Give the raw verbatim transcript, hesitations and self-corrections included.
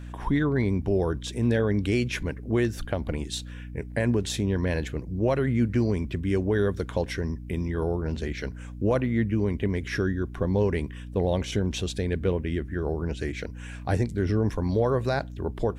querying boards in their engagement with companies and with senior management. What are you doing to be aware of the culture in, in your organization? What are you doing to make sure you're promoting the long-term sustainability of your organization? I think there's room for more of that. The report